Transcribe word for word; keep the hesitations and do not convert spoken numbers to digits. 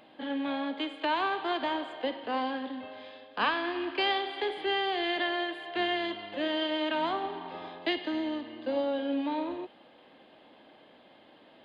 Ma ti stavo ad aspettare, anche stasera aspetterò e tutto il mondo.